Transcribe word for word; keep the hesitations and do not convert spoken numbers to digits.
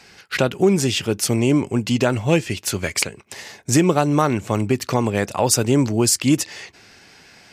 statt unsichere zu nehmen und die dann häufig zu wechseln. Simran Mann von Bitkom rät außerdem, wo es geht,